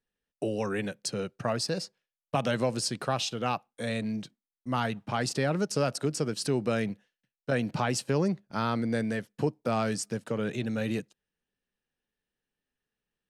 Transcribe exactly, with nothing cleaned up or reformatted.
ore in it to process, but they've obviously crushed it up and made paste out of it. So that's good. So they've still been been paste filling, um, and then they've put those. They've got an intermediate